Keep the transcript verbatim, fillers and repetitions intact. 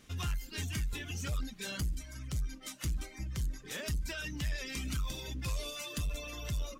Опасный девчонка, это не любовь.